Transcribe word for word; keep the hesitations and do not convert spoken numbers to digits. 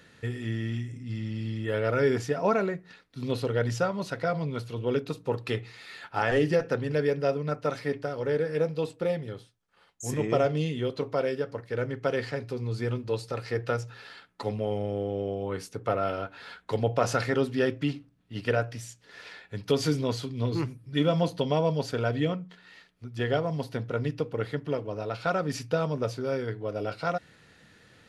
Y, y agarraba y decía, órale, pues nos organizamos, sacábamos nuestros boletos porque a ella también le habían dado una tarjeta, ahora era- eran dos premios, uno para Sí, mí y otro para ella porque era mi pareja, entonces nos dieron dos tarjetas como, este, para, como pasajeros V I P y gratis. Entonces nos, nos mm, íbamos, tomábamos el avión, llegábamos tempranito, por ejemplo, a Guadalajara, visitábamos la ciudad de Guadalajara